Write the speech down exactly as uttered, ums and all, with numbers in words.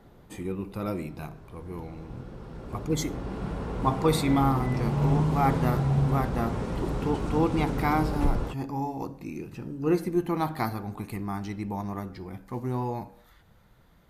Consiglio tutta la vita, proprio... Ma poi si, ma poi si mangia, oh, guarda, guarda, tu, tu- torni a casa, cioè, oh Dio, cioè, vorresti più tornare a casa con quel che mangi di buono laggiù, è proprio...